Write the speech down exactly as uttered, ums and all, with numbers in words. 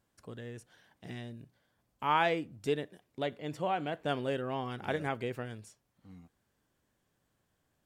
school days, and I didn't like until I met them later on. Yeah. I didn't have gay friends. Mm.